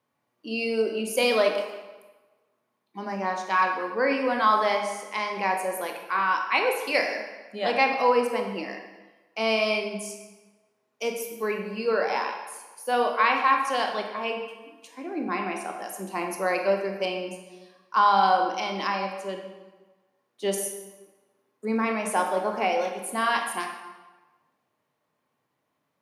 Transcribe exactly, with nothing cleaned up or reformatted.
you you say like, oh my gosh, God, where were you in all this? And God says like, uh, I was here. Yeah. Like I've always been here. And it's where you're at. So I have to, like, I try to remind myself that sometimes where I go through things um, and I have to just remind myself like, okay, like it's not, it's not